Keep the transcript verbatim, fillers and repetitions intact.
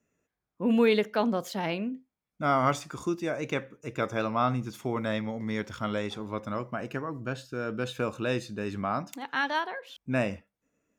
Hoe moeilijk kan dat zijn? Nou, hartstikke goed. Ja, ik, heb, ik had helemaal niet het voornemen om meer te gaan lezen of wat dan ook. Maar ik heb ook best, uh, best veel gelezen deze maand. Ja, aanraders? Nee.